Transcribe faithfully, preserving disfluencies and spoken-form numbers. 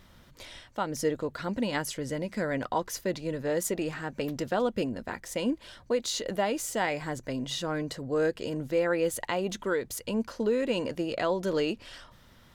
Pharmaceutical company AstraZeneca and Oxford University have been developing the vaccine, which they say has been shown to work in various age groups, including the elderly.